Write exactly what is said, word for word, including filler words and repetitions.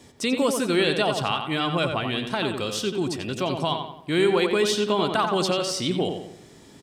经过四个月的调查，运安会还原太鲁阁事故前的状况。由于违规施工的大货车熄火，